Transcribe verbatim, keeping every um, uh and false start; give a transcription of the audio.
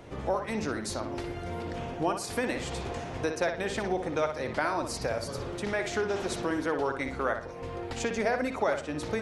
or injuring someone. Once finished, the technician will conduct a balance test to make sure that the springs are working correctly. Should you have any questions, please